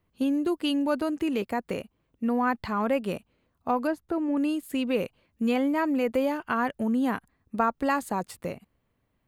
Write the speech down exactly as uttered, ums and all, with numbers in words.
ᱦᱤᱱᱫᱩ ᱠᱤᱝᱵᱚᱫᱚᱱᱛᱤ ᱞᱮᱠᱟᱛᱮ, ᱱᱚᱣᱟ ᱴᱷᱟᱣ ᱨᱮᱜᱮ ᱚᱜᱚᱥᱛᱚ ᱢᱩᱱᱤ ᱥᱤᱵ ᱮ ᱧᱮᱞᱧᱟᱢ ᱞᱮᱫᱮᱭᱟ ᱟᱨ ᱩᱱᱤᱭᱟᱜ ᱵᱟᱯᱞᱟ ᱥᱟᱹᱪᱛᱮ ᱾